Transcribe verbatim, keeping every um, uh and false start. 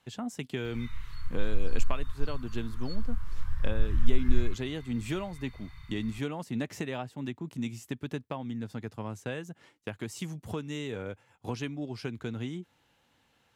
C'est que euh, je parlais tout à l'heure de James Bond. Il euh, y a une, j'allais dire, d'une violence des coups. Il y a une violence et une accélération des coups qui n'existait peut-être pas en dix-neuf cent quatre-vingt-seize. C'est-à-dire que si vous prenez euh, Roger Moore ou Sean Connery,